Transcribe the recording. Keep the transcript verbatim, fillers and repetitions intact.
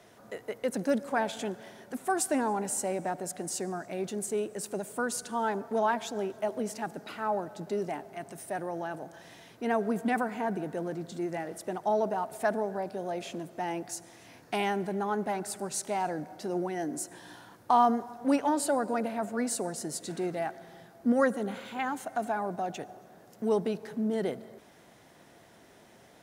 It's a good question. The first thing I want to say about this consumer agency is for the first time, we'll actually at least have the power to do that at the federal level. You know, we've never had the ability to do that. It's been all about federal regulation of banks, and the non-banks were scattered to the winds. Um, we also are going to have resources to do that. More than half of our budget will be committed